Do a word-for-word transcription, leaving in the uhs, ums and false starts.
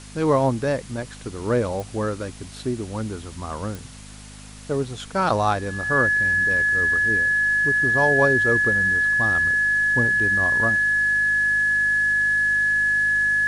They were on deck next to the rail where they could see the windows of my room. There was a skylight in the hurricane deck overhead, which was always open in this climate when it did not rain.